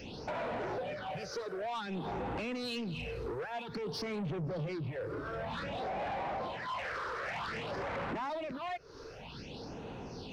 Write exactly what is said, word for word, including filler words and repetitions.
He said, one, any radical change of behavior. Now, I would agree.